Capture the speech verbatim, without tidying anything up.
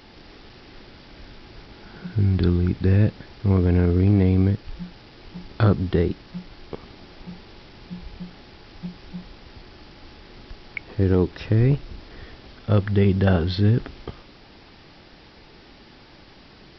And delete that. And we're going to rename it Update. Hit OK. Update.zip.